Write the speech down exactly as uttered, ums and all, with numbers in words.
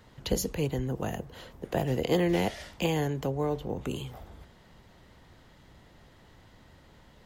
participate in the web, the better the internet and the world will be.